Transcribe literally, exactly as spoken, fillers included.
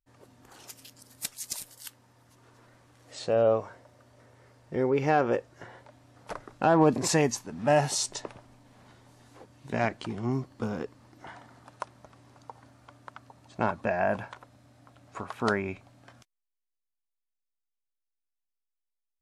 So there we have it. I wouldn't say it's the best vacuum, but it's not bad for free.